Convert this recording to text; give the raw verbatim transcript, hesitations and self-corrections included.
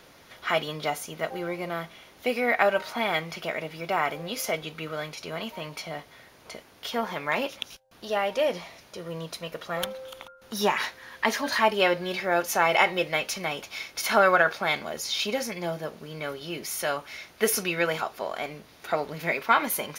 Heidi and Jesse that we were gonna figure out a plan to get rid of your dad, and you said you'd be willing to do anything to, to kill him, right? Yeah, I did. Do we need to make a plan? Yeah. I told Heidi I would meet her outside at midnight tonight to tell her what our plan was. She doesn't know that we know you, so this will be really helpful and probably very promising.